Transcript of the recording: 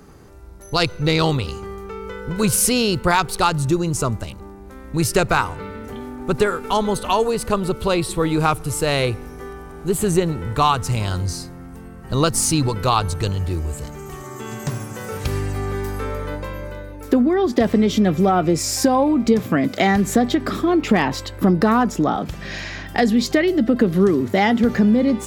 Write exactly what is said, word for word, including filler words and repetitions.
Like Naomi, we see perhaps God's doing something. We step out. But there almost always comes a place where you have to say, this is in God's hands, and let's see what God's going to do with it. The world's definition of love is so different and such a contrast from God's love. As we studied the book of Ruth and her committed